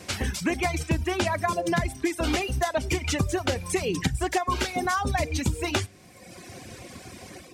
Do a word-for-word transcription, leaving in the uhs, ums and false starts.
The Gangsta D, I got a nice piece of meat that'll fit you to the T. So come with me and I'll let you see.